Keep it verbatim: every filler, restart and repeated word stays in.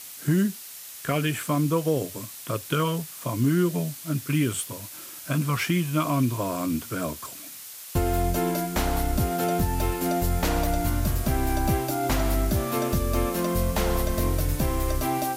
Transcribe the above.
Hu kan ich van der Rohre, dat Dörr, van Mürer en Pliester en verschiedene andere Handwerker.